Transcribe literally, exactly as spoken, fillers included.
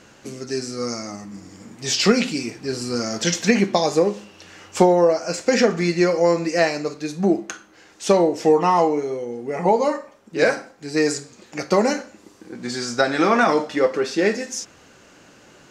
this um, this tricky this uh, tricky puzzle for a special video on the end of this book. So for now uh, we are over. Yeah. This is Gattone. This is Danielone. I hope you appreciate it.